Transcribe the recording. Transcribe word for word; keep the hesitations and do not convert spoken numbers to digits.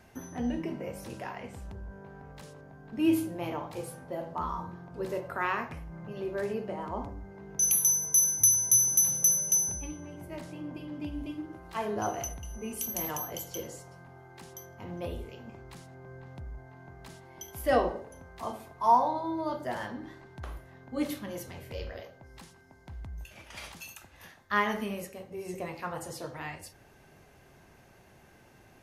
And look at this, you guys. This metal is the bomb. With a crack in Liberty Bell. And it makes that ding, ding, ding, ding. I love it. This metal is just amazing. So, of all of them, which one is my favorite? I don't think this is gonna come as a surprise.